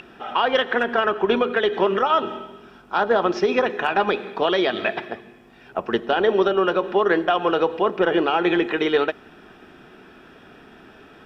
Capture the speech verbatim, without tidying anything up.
ஆயிரக்கணக்கான குடிமக்களை கொன்றால் அது அவன் செய்கிற கடமை, கொலை அல்ல. அப்படித்தானே முதல் உலகப் போர், இரண்டாம் உலகப் போர், பிறகு நாடுகளுக்கு இடையில்